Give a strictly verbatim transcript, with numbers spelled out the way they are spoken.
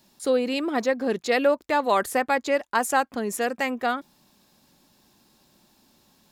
सोयरीं म्हाजे घरचे लोक त्या वॉट्सऍपाचेर आसा थंयसर तेंकां